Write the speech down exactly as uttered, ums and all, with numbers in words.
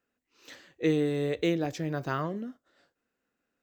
E, e la Chinatown?